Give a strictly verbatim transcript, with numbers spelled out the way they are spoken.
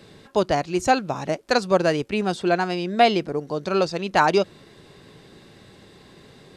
poterli salvare, trasbordati prima sulla nave Mimbelli per un controllo sanitario